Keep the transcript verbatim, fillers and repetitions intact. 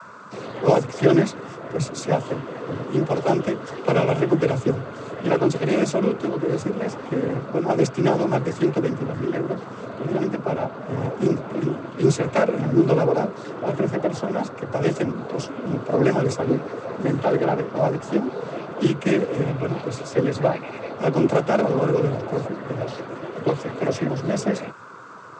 o adicciones, pues se hace importante para la recuperación. Y la Consejería de Salud, tengo que decirles que bueno, ha destinado más de ciento veintidós mil euros precisamente para eh, in, in, insertar en el mundo laboral a trece personas que padecen pues, un problema de salud mental grave o adicción y que eh, bueno, pues, se les va a contratar a lo largo de los próximos meses.